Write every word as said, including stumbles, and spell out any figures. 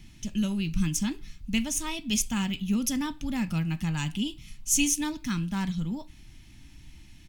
Loewi भन्छन् व्यवसाय विस्तार योजना पूरा गर्नका लागि सिजनल कामदारहरू